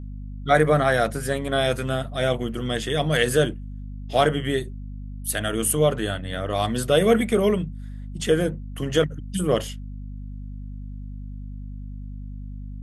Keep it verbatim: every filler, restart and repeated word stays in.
Gariban hayatı, zengin hayatına ayak uydurma şeyi ama Ezel harbi bir senaryosu vardı yani ya. Ramiz dayı var bir kere oğlum. İçeride Tuncel Kurtiz var.